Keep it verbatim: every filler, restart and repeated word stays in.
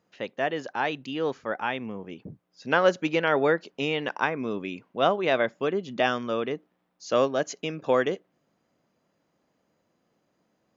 Perfect. That is ideal for iMovie. So now let's begin our work in iMovie. Well, we have our footage downloaded, so let's import it.